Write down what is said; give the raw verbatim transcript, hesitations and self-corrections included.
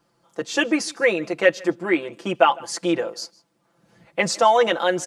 that should be screened to catch debris and keep out mosquitoes. Installing an